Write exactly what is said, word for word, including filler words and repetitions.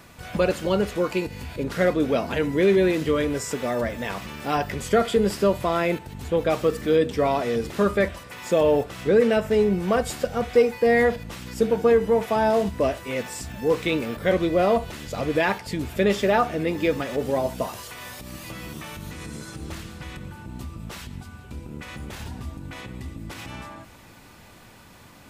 but it's one that's working incredibly well. I'm really, really enjoying this cigar right now. Uh, construction is still fine, smoke output's good, draw is perfect, so really nothing much to update there. Simple flavor profile, but it's working incredibly well, so I'll be back to finish it out and then give my overall thoughts.